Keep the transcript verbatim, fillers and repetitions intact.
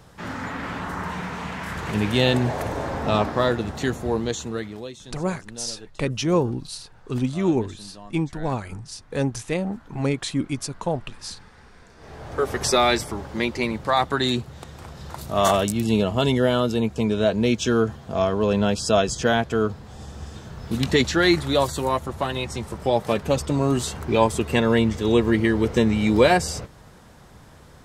And again, uh, prior to the Tier four emission regulations, attracts, cajoles, lures, entwines, and then makes you its accomplice. Perfect size for maintaining property, uh, using it on hunting grounds, anything to that nature. Uh, really nice size tractor. We do take trades. We also offer financing for qualified customers. We also can arrange delivery here within the U S